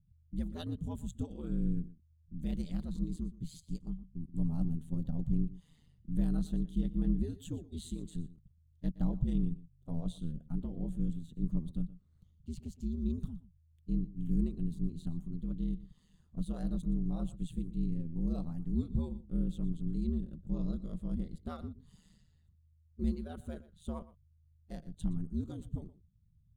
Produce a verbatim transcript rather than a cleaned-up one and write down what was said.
Jeg vil gerne prøve at forstå, øh, hvad det er, der sådan ligesom bestemmer, hvor meget man får i dagpenge. Werner Svend Kierkemann vedtog i sin tid, at dagpenge og også andre overførselsindkomster, de skal stige mindre end lønningerne sådan i samfundet. Det var det. Og så er der sådan nogle meget specifikke måder at regne det ud på, øh, som, som Lene prøver at redegøre for her i starten. Men i hvert fald så er, tager man udgangspunkt